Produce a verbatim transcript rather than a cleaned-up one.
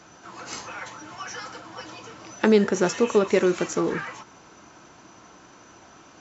аминка застукала первый поцелуй